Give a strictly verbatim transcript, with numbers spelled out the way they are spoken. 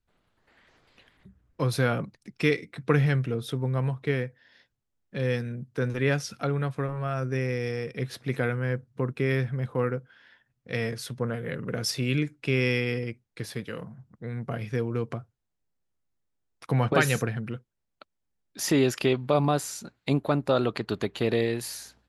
O sea, que, que, por ejemplo, supongamos que eh, tendrías alguna forma de explicarme por qué es mejor eh, suponer eh, Brasil que, qué sé yo, un país de Europa, como España, Pues por ejemplo. sí, es que va más en cuanto a lo que tú te quieres.